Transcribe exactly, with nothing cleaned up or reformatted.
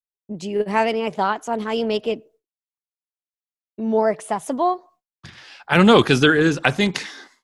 do you have any thoughts on how you make it more accessible? I don't know, because there is, I think